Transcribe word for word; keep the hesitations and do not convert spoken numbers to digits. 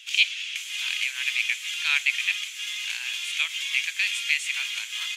ඕකේ ඒ වුණාට මේ graphics card එකට slot දෙකක space එකක් ගන්නවා